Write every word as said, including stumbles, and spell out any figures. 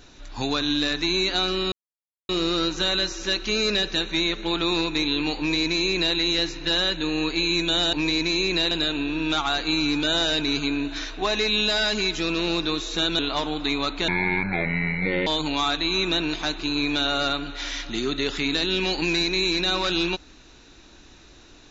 هو الذي أنزل السكينة في قلوب المؤمنين ليزدادوا إيمانا مع إيمانهم ولله جنود السماء والأرض وكان الله عليما حكيما ليدخل المؤمنين والمؤمنين